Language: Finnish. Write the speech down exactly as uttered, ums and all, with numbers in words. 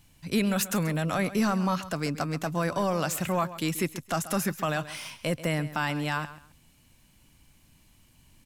innostuminen on ihan mahtavinta, mitä voi olla. Se ruokkii sitten taas tosi paljon eteenpäin ja